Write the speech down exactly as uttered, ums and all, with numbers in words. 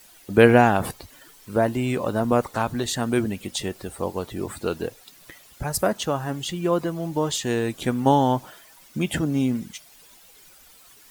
به رفت، ولی آدم باید قبلش هم ببینه که چه اتفاقاتی افتاده. پس بچه ها همیشه یادمون باشه که ما میتونیم